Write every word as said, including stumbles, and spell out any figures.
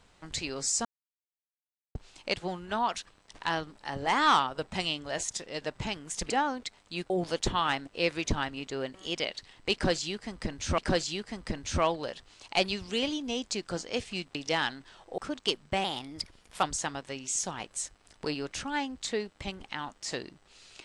to your site. It will not um, allow the pinging list, uh, the pings to be, don't you all the time, every time you do an edit, because you can control, because you can control it, and you really need to, because if you'd be done, or could get banned from some of these sites where you're trying to ping out to.